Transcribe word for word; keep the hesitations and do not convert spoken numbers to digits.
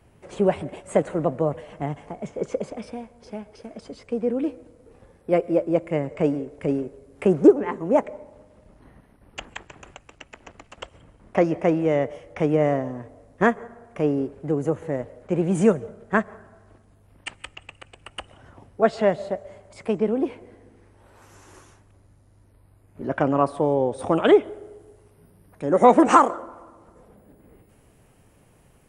شي واحد سالت في البابور اش اش اش اش اش اش اش كيديروا ليه ياك كي كي كيديو معاهم ياك كي كي كي ها كيدوزو في التلفزيون ها واش اش كيديروا ليه الا كان راسو سخون عليه كيلوحوه في البحر